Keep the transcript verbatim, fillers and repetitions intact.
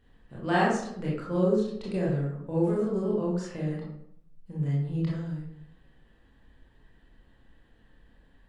At last they closed together over the little oak's head, and then he died.